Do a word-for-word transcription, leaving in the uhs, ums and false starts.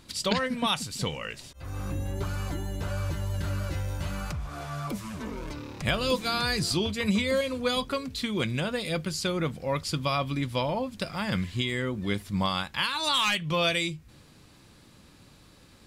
starring Mosasaurus. Hello guys, Zul'jin here, and welcome to another episode of Ark Survival Evolved. I am here with my allied buddy,